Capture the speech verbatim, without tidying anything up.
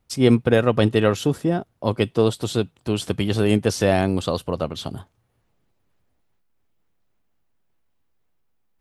siempre ropa interior sucia o que todos tus, tus cepillos de dientes sean usados por otra persona.